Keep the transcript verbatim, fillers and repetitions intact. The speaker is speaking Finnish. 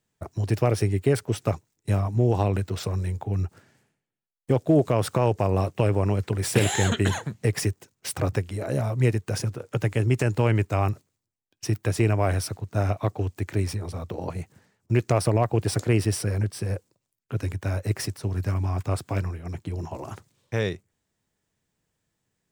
mutta varsinkin keskusta ja muu hallitus on niin kuin jo kuukausikaupalla toivonut, että tulisi selkeämpi exit-strategia ja mietittäisiin jotenkin, että miten toimitaan sitten siinä vaiheessa, kun tämä akuutti kriisi on saatu ohi. Nyt taas ollaan akuutissa kriisissä ja nyt se jotenkin tämä exit-suunnitelma on taas painunut jonnekin unhollaan. Hei,